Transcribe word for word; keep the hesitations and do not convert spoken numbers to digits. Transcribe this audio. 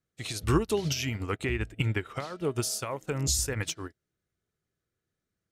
to his brutal gym located in the heart of the Southern Cemetery.